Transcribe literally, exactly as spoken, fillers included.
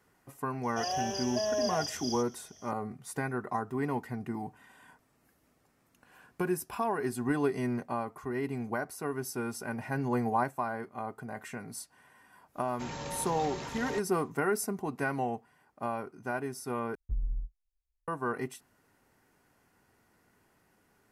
firmware can do pretty much what um, standard Arduino can do. But its power is really in uh, creating web services and handling Wi-Fi uh, connections. Um, so here is a very simple demo uh, that is a server H